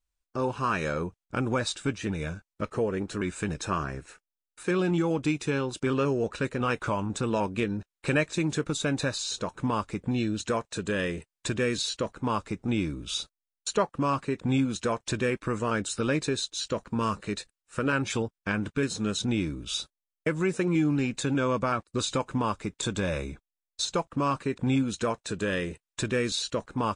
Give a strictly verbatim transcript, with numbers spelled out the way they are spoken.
Ohio, and West Virginia, according to Refinitiv. Fill in your details below or click an icon to log in, connecting to percent S Stock Market News. Today, today's stock market news. Stock Market News. Today provides the latest stock market, financial, and business news. Everything you need to know about the stock market today. Stock Market News. Today, today's stock market